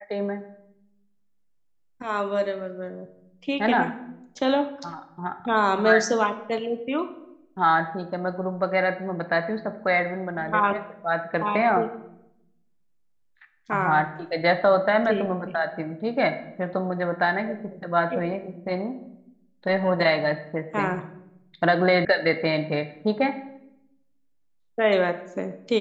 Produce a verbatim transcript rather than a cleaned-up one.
Team है हाँ बराबर बराबर। ठीक है है ना। ना। चलो। हाँ हाँ हाँ मैं हाँ। उससे बात कर लेती हूँ। हाँ ठीक है, मैं ग्रुप वगैरह तुम्हें बताती हूँ, सबको एडमिन बना हाँ। देते हैं, फिर बात करते हाँ हैं। ठीक। हाँ हाँ ठीक है, जैसा होता है मैं ठीक तुम्हें है। बताती हूँ, ठीक है। फिर तुम मुझे बताना कि किससे बात ठीक। हुई है किससे नहीं। तो ये हो जाएगा अच्छे से। हाँ और अगले कर देते हैं डेट, ठीक है। सही बात से ठीक।